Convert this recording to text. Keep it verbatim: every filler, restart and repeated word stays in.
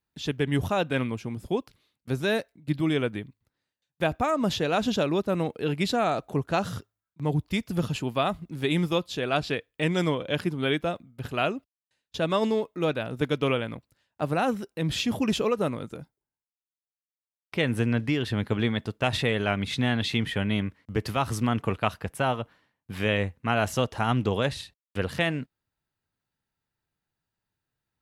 שבמיוחד אין לנו שום זכות, וזה גידול ילדים. והפעם השאלה ששאלו אותנו הרגישה כל כך מהותית וחשובה, ועם זאת שאלה שאין לנו איך להתמודד איתה בכלל, שאמרנו, לא יודע, זה גדול עלינו. אבל אז המשיכו לשאול אותנו את זה. כן, זה נדיר שמקבלים את אותה שאלה משני אנשים שונים בטווח זמן כל כך קצר, ומה לעשות, העם דורש, ולכן